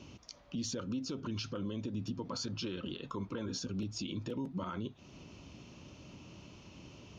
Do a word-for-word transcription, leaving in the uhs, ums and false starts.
Il servizio è principalmente di tipo passeggeri e comprende servizi interurbani